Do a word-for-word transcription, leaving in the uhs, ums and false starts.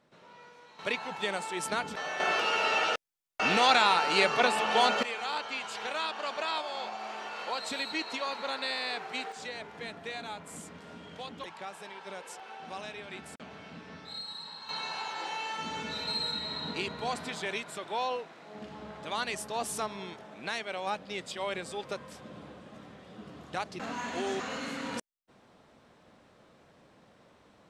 Prikupljena su i značajna. Nora je brz u kontri. Radić, hrabro, bravo. Hoće li biti odbrane? Biće peterac. Potom kazneni udarac Valerio Rizzo. I postiže Rizzo gol. dvanaest osam. Najverovatnije će ovaj rezultat dati u